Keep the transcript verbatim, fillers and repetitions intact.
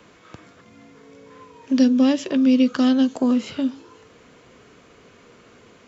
добавь американо кофе